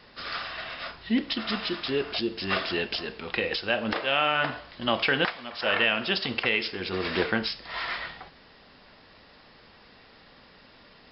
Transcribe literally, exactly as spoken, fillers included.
Zip, zip, zip, zip, zip, zip, zip, zip, zip. Okay, so that one's done. And I'll turn this one upside down just in case there's a little difference.